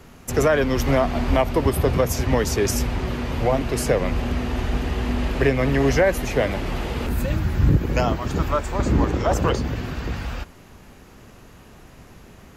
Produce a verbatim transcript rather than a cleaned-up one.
Сказали, нужно на автобус сто двадцать семь сесть. один два семь. Блин, он не уезжает случайно? Да, может сто двадцать восемь можно. Давай спросим.